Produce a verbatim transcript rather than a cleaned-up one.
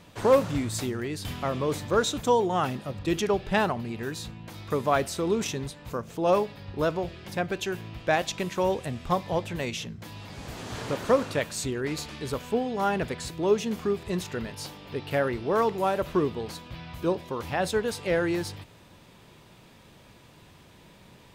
ProView series, our most versatile line of digital panel meters, provides solutions for flow, level, temperature, batch control, and pump alternation. The ProTech series is a full line of explosion-proof instruments that carry worldwide approvals, built for hazardous areas